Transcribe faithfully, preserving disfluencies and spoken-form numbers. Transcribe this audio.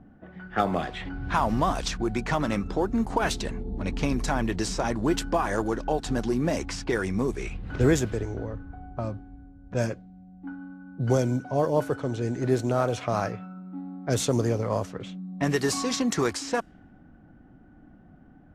How much? How much would become an important question when it came time to decide which buyer would ultimately make Scary Movie. There is a bidding war. Uh, that when our offer comes in, it is not as high as some of the other offers. And the decision to accept